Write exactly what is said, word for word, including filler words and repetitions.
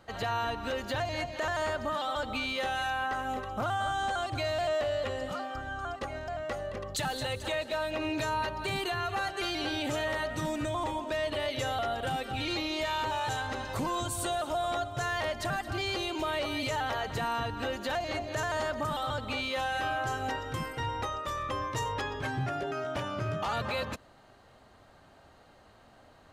जाग जैते भगिया होगे चल के गंगा तिरवदी है दोनों बेरिया रगिया खुश होता छठी मैया जाग जैते भगिया आगे